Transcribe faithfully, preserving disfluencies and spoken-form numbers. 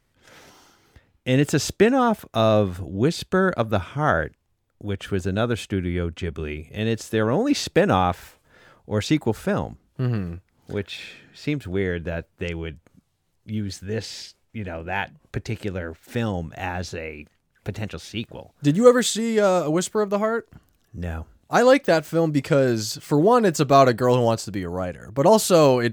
And it's a spinoff of Whisper of the Heart, which was another Studio Ghibli. And it's their only spinoff or sequel film, mm-hmm. which seems weird that they would use this, you know, that particular film as a potential sequel. Did you ever see uh, A Whisper of the Heart? No. I like that film because, for one, it's about a girl who wants to be a writer, but also it